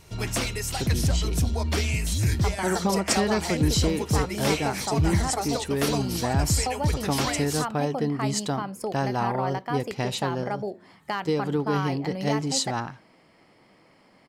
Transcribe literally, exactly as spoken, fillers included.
A commentator for the shape that Elder spiritual invest a commentator på den visdom, der laver i Akasha-laget. Der hvor du kan hente alle de svar.